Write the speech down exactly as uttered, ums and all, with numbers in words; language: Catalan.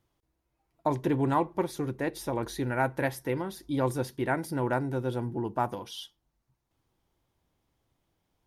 El tribunal per sorteig seleccionarà tres temes i els aspirants n'hauran de desenvolupar dos.